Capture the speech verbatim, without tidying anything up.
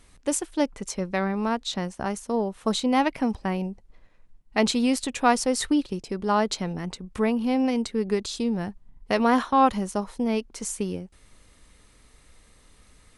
This afflicted her very much, as I saw, for she never complained, and she used to try so sweetly to oblige him and to bring him into a good humour, that my heart has often ached to see it.